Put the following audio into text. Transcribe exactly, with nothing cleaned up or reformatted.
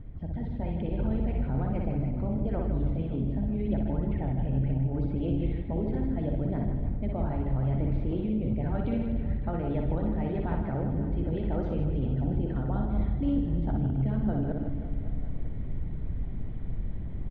十七世紀開闢台灣嘅鄭成功，一六二四年生於日本長崎平戶市，母親係日本人，一個係台日歷史淵源嘅開端。後嚟日本喺一八九五至到一九四五年統治台灣，呢五十年間累